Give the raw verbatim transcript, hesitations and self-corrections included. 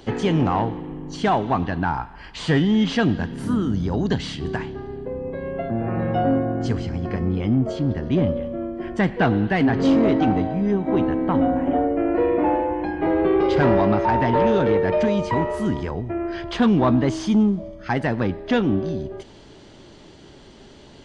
煎熬，眺望着那神圣的自由的时代，就像一个年轻的恋人，在等待那确定的约会的到来。趁我们还在热烈地追求自由，趁我们的心还在为正义